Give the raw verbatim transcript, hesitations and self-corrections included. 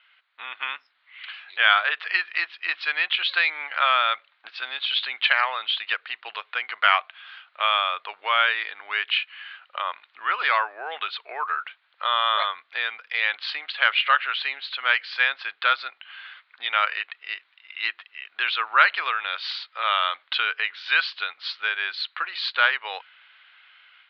Mm-hmm. Yeah, it's it, it's it's an interesting uh, it's an interesting challenge to get people to think about uh, the way in which um, really our world is ordered, um, right. and and seems to have structure, seems to make sense. It doesn't, you know, it it. It, it, there's a regularness uh, to existence that is pretty stable.